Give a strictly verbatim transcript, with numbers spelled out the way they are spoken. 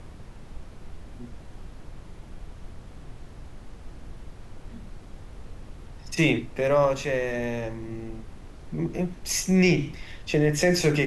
Sì, però c'è... mm, eh, sni, cioè nel senso che